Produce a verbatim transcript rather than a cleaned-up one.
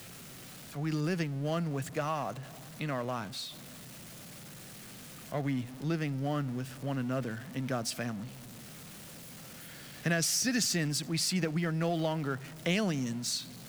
Are we living one with God in our lives? Are we living one with one another in God's family? And as citizens, we see that we are no longer aliens